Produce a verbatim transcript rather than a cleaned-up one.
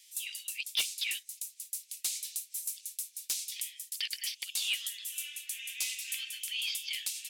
його відчуття. Так несподівано, коли листя